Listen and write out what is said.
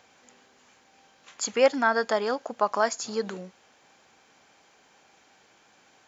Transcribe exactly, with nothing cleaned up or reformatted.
теперь надо тарелку покласть еду